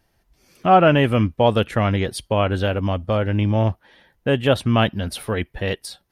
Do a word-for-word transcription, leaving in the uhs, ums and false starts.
I don't even bother trying to get spiders out of my boat anymore. They're just maintenance-free pets.